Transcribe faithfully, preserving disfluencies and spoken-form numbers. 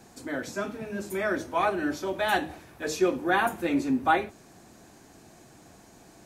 This mare, something in this mare is bothering her so bad that she'll grab things and bite.